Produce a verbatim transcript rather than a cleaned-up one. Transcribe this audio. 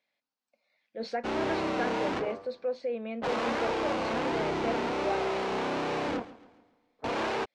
Los actos resultantes de estos procedimientos de incorporación deben ser manuales.